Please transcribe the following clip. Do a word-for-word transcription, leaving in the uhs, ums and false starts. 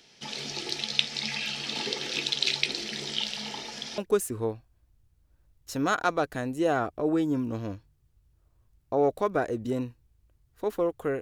Pɔnkɔ si hɔ. Kyima aba kadzea a ɔwɔ enyim no ho. Ɔwɔ kɔba ebien. Fofor kor .